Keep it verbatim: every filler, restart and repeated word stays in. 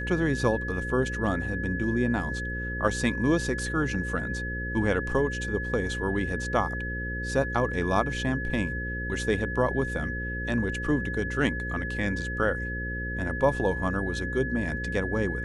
After the result of the first run had been duly announced, our Saint Louis excursion friends, who had approached to the place where we had stopped, set out a lot of champagne which they had brought with them, and which proved a good drink on a Kansas prairie, and a buffalo hunter was a good man to get away with it.